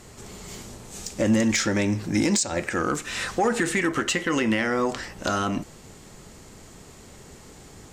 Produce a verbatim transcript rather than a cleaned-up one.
and then trimming the inside curve. Or if your feet are particularly narrow, um,